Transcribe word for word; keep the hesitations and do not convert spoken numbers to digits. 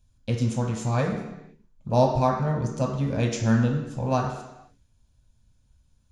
eighteen forty-five, law partner with W H Herndon for life.